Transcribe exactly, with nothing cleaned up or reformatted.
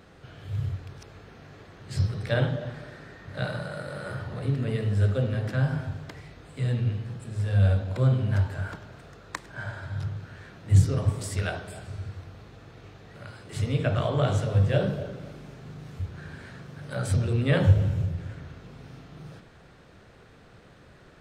Disebutkan wa imma yanzaghannaka yanzaghannaka di surah Fussilat. Nah, di sini kata Allah Azza wa Jalla, nah, sebelumnya